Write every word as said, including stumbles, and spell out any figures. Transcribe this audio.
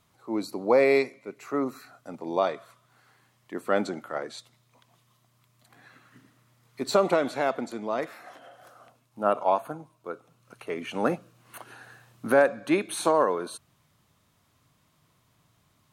who is the way, the truth, and the life. Dear friends in Christ, it sometimes happens in life, not often, but occasionally, that deep sorrow is